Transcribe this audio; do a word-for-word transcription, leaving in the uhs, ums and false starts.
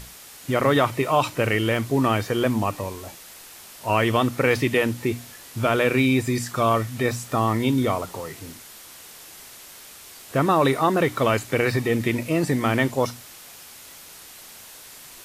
ja rojahti ahterilleen punaiselle matolle. Aivan presidentti Valéry Giscard d'Estaingin jalkoihin. Tämä oli amerikkalaispresidentin ensimmäinen kos...